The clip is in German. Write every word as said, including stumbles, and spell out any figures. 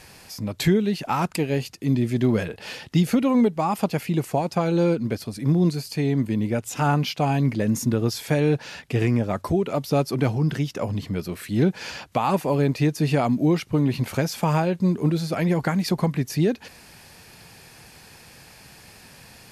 Natürlich, artgerecht, individuell. Die Fütterung mit Barf hat ja viele Vorteile. Ein besseres Immunsystem, weniger Zahnstein, glänzenderes Fell, geringerer Kotabsatz und der Hund riecht auch nicht mehr so viel. Barf orientiert sich ja am ursprünglichen Fressverhalten und es ist eigentlich auch gar nicht so kompliziert.